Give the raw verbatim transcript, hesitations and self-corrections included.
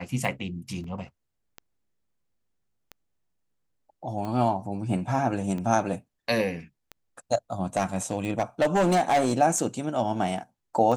ที่ใส่ธีมจีนเข้าไปอ๋อผมเห็นภาพเลยเห็นภาพเลยเออแต่อ๋อจากกับโซลิดแบบแล้วพวกเนี้ยไอ้ล่าสุดที่มันออกมาใหม่อ่ะโก